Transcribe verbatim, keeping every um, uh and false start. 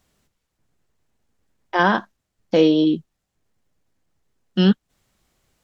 đó thì ừ,